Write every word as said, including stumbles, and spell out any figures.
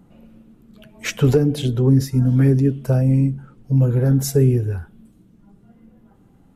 Estudantes do ensino médio têm uma grande saída.